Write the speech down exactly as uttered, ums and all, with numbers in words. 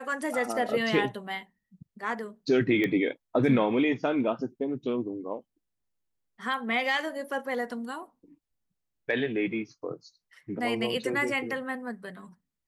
कौन सा जज कर हाँ रही हूँ अच्छे। यार तुम्हें। गा दो। चलो ठीक है ठीक है, अगर नॉर्मली इंसान गा सकते हैं तो चलो तुम गाओ। हाँ मैं गा दूंगी पर पहले तुम गाओ। पहले लेडीज फर्स्ट। नहीं गाओ नहीं, गाओ चलो इतना देख लो। जेंटलमैन मत बनो।